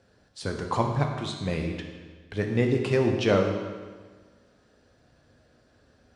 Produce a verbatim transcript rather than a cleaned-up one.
So the compact was made, but it nearly killed Joe.